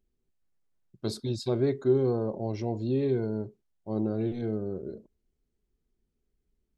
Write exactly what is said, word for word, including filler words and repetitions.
Parce qu'ils savaient que euh, en janvier, euh, on allait, euh,